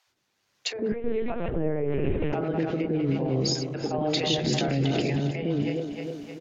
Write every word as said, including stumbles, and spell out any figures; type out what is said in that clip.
To increase popularity, public opinion polls, the politicians started to campaign.